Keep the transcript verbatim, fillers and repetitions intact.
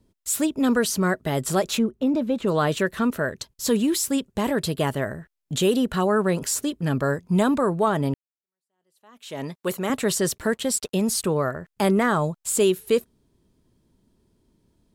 Sleep Number Smart Beds let you individualize your comfort so you sleep better together. J D Power ranks Sleep Number number one in satisfaction with mattresses purchased in-store. And now, save fifty